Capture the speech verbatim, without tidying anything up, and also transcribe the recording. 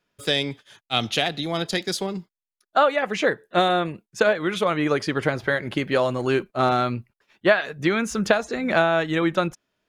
thing. Um, Chad, do you want to take this one? Oh yeah, for sure. Um, so hey, we just want to be like super transparent and keep y'all in the loop. Um, yeah, doing some testing. Uh, you know, we've done